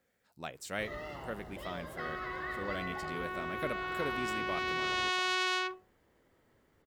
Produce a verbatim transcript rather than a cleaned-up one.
lights, right? Perfectly fine for, for what I need to do with them. I could have could have easily bought them on Amazon.